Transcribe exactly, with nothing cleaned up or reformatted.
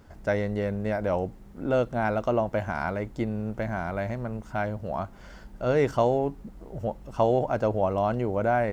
ใจเย็นๆเนี่ยเดี๋ยวเลิกงานแล้วก็ลองไปหาอะไรกินไปหาอะไรให้มันคลายหัวเอ้ยเขาเขาอาจจะหัวร้อนอยู่ก็ได้